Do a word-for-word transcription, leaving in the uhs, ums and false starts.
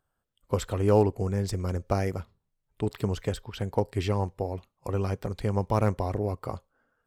Koska oli joulukuun ensimmäinen päivä, tutkimuskeskuksen kokki Jean-Paul oli laittanut hieman parempaa ruokaa